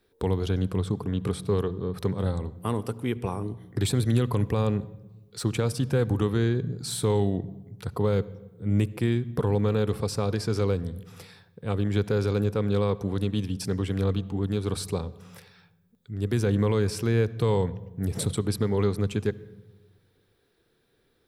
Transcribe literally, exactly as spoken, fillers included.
poloveřejný, polosoukromý prostor v tom areálu. Ano, takový je plán. Když jsem zmínil konplán, součástí té budovy jsou takové niky prolomené do fasády se zelení. Já vím, že té zeleně tam měla původně být víc, nebo že měla být původně vzrostlá. Mě by zajímalo, jestli je to něco, co bychom mohli označit jak